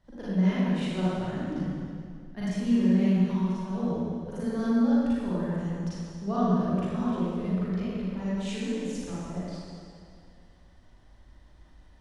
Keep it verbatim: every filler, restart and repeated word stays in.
but the marriage got abandoned, and he remained heart whole, but an unlooked-for event, one that would hardly have been predicted by the shrewdest prophet.